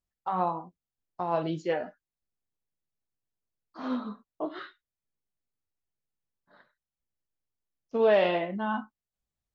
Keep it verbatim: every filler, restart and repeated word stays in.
哦哦，理解了。对，那